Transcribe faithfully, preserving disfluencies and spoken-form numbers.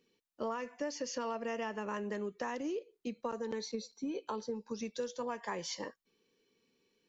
L'acte se celebrarà davant de notari i poden assistir els impositors de la Caixa.